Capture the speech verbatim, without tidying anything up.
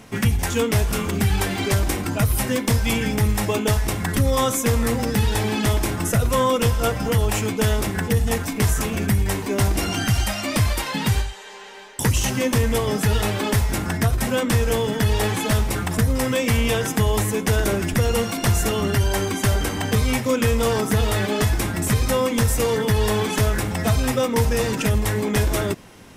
هیچ جا ندیدم رفته بودی اون بالا تو آسمونا سوار ابرا شدم بهت رسیدم خوشگل نازم مقرم رازم خونه ای از قاصدک برات بسازم ای گل نازم صدای سازم قلبمو به کمونه